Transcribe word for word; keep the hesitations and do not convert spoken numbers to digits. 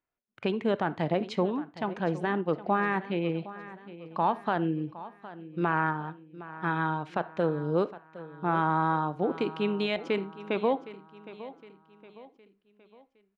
Kính thưa toàn thể đại chúng, trong thời gian vừa qua thì có phần mà à, Phật tử à, Vũ Thị Kim Niên trên Facebook